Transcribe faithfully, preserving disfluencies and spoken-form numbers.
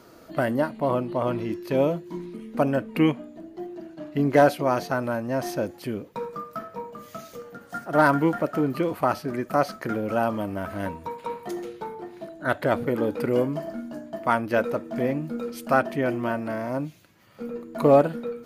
banyak pohon-pohon hijau peneduh hingga suasananya sejuk. Rambu petunjuk fasilitas Gelora Manahan. Ada velodrome, panjat tebing, Stadion Manahan, gor,